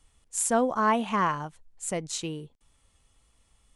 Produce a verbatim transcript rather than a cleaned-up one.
"So I have," said she.